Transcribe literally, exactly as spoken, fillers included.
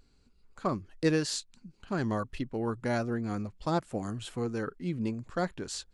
Come, it is time our people were gathering on the platforms for their evening practice.